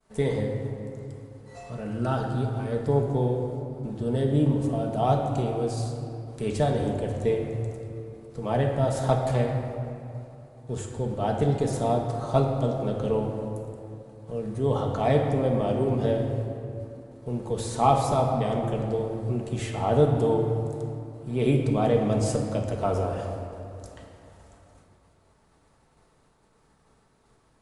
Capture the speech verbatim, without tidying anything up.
हैं और अल्लाह की आयतों को दुनियावी मुफादात के एवज़ पेशा नहीं करते। तुम्हारे पास हक़ है, उसको बातिल के साथ खल्त पल्त न करो, और जो हक़ाइक़ तुम्हें मालूम है उनको साफ साफ बयान कर दो, उनकी शहादत दो। यही तुम्हारे मनसब का तकाज़ा है।